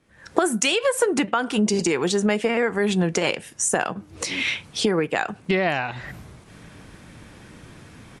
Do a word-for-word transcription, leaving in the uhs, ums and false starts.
Plus, Dave has some debunking to do, which is my favorite version of Dave. So here we go. Yeah.